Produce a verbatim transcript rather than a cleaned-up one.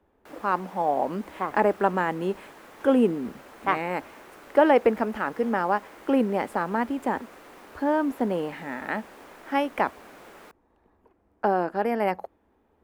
ความหอมอะไรประมาณนี้กลิ่นนะก็เลยเป็นคำถามขึ้นมาว่ากลิ่นเนี่ยสามารถที่จะเพิ่มเสน่หาให้กับเออเขาเรียกอะไรนะ